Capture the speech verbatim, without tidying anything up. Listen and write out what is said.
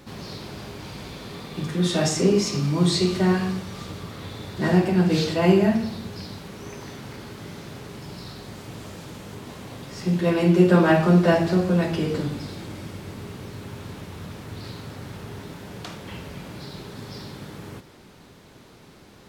Incluso así, sin música, nada que nos distraiga. Simplemente tomar contacto con la quietud.